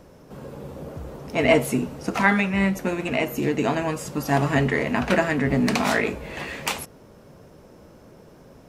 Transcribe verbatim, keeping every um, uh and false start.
and Etsy. So car maintenance, moving, and Etsy are the only ones supposed to have one hundred, and I put one hundred in them already.